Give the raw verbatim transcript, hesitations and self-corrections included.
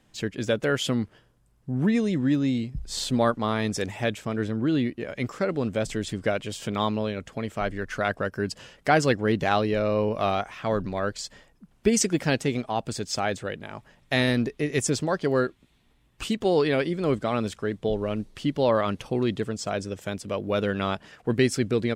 research is that there are some really, really smart minds and hedge funders and really incredible investors who've got just phenomenal, you know, twenty-five year track records. Guys like Ray Dalio, uh, Howard Marks, basically kind of taking opposite sides right now. And it, it's this market where people, you know, even though we've gone on this great bull run, people are on totally different sides of the fence about whether or not we're basically building up